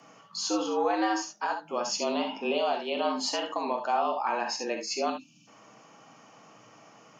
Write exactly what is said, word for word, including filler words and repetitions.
Sus buenas actuaciones le valieron ser convocado a la selección